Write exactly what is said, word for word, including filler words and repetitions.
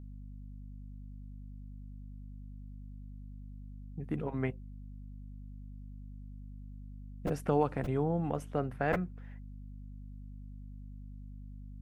يا دين امي. يا اسطى هو كان يوم اصلا، فاهم؟